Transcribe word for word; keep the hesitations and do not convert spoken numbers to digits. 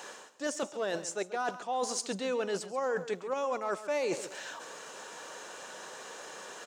disciplines that God calls us to do in His Word to grow in our faith.